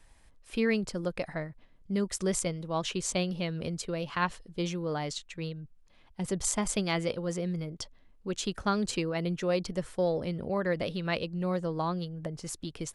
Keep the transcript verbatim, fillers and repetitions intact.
Fearing to look at her, Nooks listened while she sang him into a half-visualized dream, as obsessing as it was imminent, which he clung to and enjoyed to the full in order that he might ignore the longing than to speak his